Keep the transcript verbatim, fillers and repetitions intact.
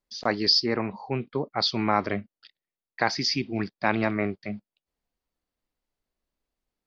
fallecieron junto a su madre, casi simultáneamente.